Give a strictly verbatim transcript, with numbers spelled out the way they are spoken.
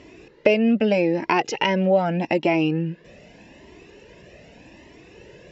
Bin blue at M one again.